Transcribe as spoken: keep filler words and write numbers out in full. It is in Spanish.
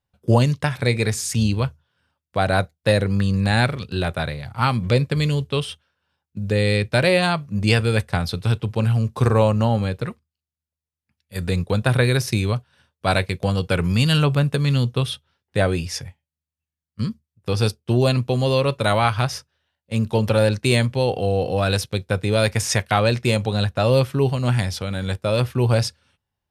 cuenta regresiva para terminar la tarea. Ah, veinte minutos de tarea, diez de descanso. Entonces tú pones un cronómetro de en cuenta regresiva para que cuando terminen los veinte minutos te avise. ¿Mm? Entonces tú en Pomodoro trabajas en contra del tiempo o, o a la expectativa de que se acabe el tiempo. En el estado de flujo no es eso. En el estado de flujo es